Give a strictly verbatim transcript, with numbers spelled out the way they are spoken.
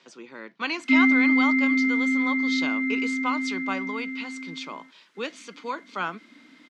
As we heard. My name's Catherine. Welcome to the Listen Local show. It is sponsored by Lloyd Pest Control with support from